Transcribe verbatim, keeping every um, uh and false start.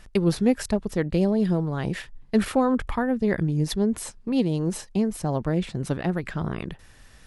It was mixed up with their daily home life and formed part of their amusements, meetings, and celebrations of every kind.